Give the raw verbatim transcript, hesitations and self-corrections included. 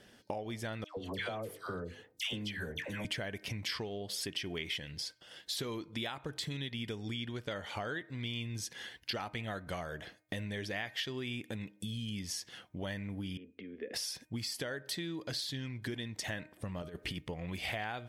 always on the lookout for danger, and we try to control situations. So the opportunity to lead with our heart means dropping our guard. And there's actually an ease when we do this. We start to assume good intent from other people, and we have